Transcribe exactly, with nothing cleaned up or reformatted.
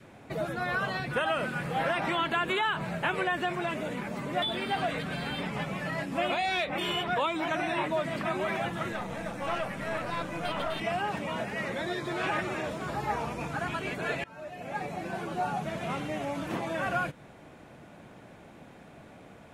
चलो क्यों हटा दिया? एम्बुलेंस एम्बुलेंस कोई निकलने की कोशिश